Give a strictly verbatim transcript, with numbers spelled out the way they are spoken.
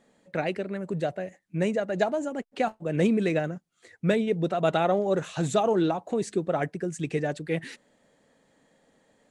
Try करने में कुछ जाता है? नहीं जाता। ज्यादा से ज्यादा क्या होगा? नहीं मिलेगा ना। मैं ये बता बता रहा हूँ और हजारों लाखों इसके ऊपर आर्टिकल्स लिखे जा चुके हैं।